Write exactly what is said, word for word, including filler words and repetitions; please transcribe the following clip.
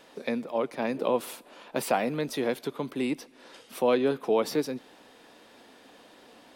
and all kind of assignments you have to complete for your courses. And